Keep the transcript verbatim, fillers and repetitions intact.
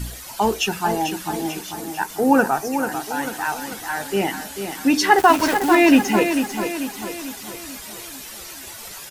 ultra high-end information that all of us all of us find out in the Caribbean. We chat about what it really takes